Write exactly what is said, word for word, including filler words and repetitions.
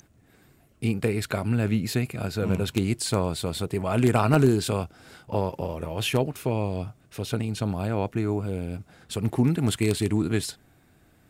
en dags gammel avis, ikke? Altså, mm. hvad der skete, så, så, så det var lidt anderledes, og, og, og det var også sjovt for, for sådan en som mig at opleve. Øh, sådan kunne det måske have set ud, hvis,